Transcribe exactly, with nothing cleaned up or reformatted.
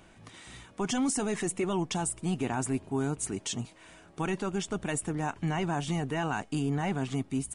Po čemu se ovaj festival u čast knjige razlikuje od sličnih? Pored toga što predstavlja najvažnija dela i najvažnije pisce